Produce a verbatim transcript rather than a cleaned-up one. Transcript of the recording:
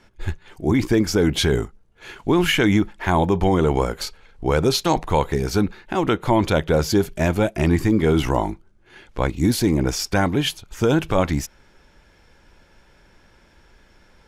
We think so too. We'll show you how the boiler works, where the stopcock is, and how to contact us if ever anything goes wrong. By using an established third-party